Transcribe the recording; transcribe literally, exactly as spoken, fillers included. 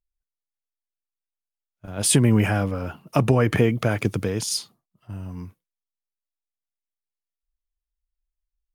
Uh, assuming we have a, a boy pig back at the base. Um,